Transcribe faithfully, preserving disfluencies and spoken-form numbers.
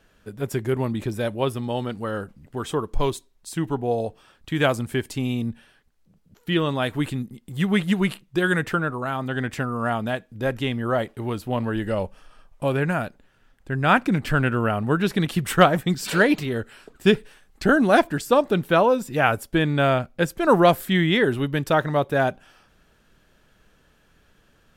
That's a good one, because that was a moment where we're sort of post Super Bowl two thousand fifteen, feeling like we can, you, we, you, we, they're going to turn it around. They're going to turn it around. That, that game, you're right. It was one where you go, oh, they're not, they're not going to turn it around. We're just going to keep driving straight here. Turn left or something, fellas. Yeah, it's been, uh, it's been a rough few years. We've been talking about that